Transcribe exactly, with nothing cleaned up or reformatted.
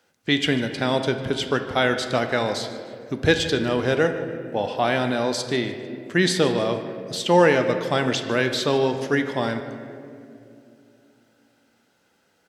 featuring the talented Pittsburgh Pirates' Doc Ellis, who pitched a no-hitter while high on L S D. Free Solo, a story of a climber's brave solo free climb